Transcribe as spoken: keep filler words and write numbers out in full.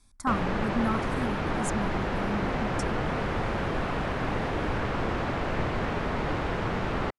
Tom would not hear his mother being written to.